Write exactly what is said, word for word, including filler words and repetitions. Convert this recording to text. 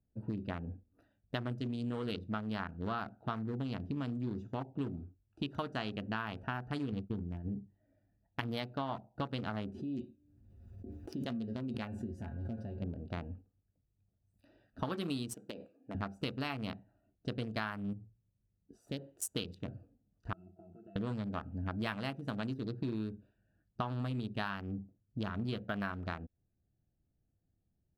ก็คุยกันแต่มันจะมี knowledge บางอย่างหรือว่าความรู้บางอย่างที่มันอยู่เฉพาะกลุ่มที่เข้าใจกันได้ถ้าถ้าอยู่ในกลุ่มนั้นอันนี้ก็ก็เป็นอะไรที่ที่จำเป็นจะต้องมีการสื่อสารให้เข้าใจกันเหมือนกันเขาก็จะมีสเต็ปนะครับสเต็ปแรกเนี่ยจะเป็นการ set stage กันทำความเข้าใจร่วมกันก่อนนะครับอย่างแรกที่สำคัญที่สุดก็คือต้องไม่มีการหยามเหยียดประณามกัน